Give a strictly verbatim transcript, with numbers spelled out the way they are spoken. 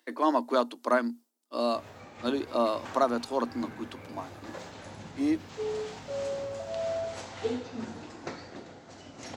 реклама, която правим, а, нали, а, правят хората, на които помагаме. И